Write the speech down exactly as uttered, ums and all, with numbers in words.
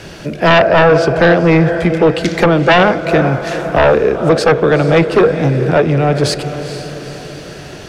As apparently people keep coming back, and uh, it looks like we're going to make it, and uh, you know, I just